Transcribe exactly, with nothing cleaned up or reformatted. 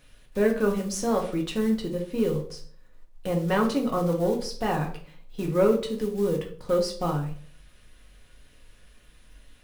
Ferko himself returned to the fields, and mounting on the wolf's back, he rode to the wood close by.